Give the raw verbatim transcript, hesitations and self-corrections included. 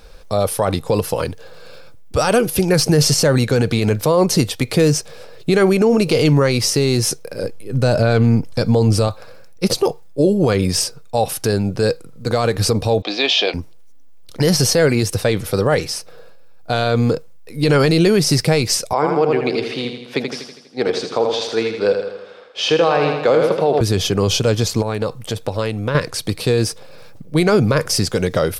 uh, Friday qualifying. But I don't think that's necessarily going to be an advantage because, you know, we normally get in races uh, that um, at Monza, it's not always often that the guy that gets on pole position necessarily is the favourite for the race. Um, you know, and in Lewis's case, I'm wondering if he thinks, you know, subconsciously that should I go for pole position or should I just line up just behind Max? Because we know Max is going to go